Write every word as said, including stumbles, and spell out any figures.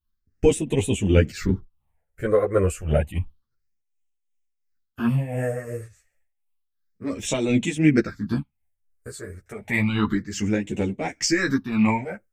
Πώς το τρως το σουβλάκι σου? Ποιο είναι το αγαπημένο σουβλάκι? Ε... Θεσσαλονικής μην πεταχτείτε. Έτσι, το τι εννοεί ο ποιητής σουβλάκι και τα λοιπά. Ξέρετε τι εννοούμε.